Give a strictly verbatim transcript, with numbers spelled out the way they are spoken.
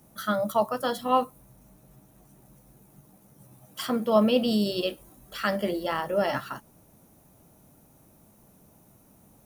ครั้งเขาก็จะชอบ ทำตัวไม่ดีทางกิริยาด้วยอะค่ะ